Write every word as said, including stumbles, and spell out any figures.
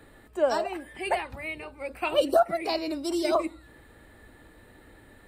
I mean, he got ran over across the street. Hey, don't put that in the video.